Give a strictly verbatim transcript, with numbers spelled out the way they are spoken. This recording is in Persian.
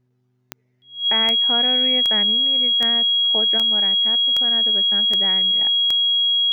برگ‌ها را روی زمین می‌ریزد، خود را مرتب می‌کند و به سمت در می‌رود.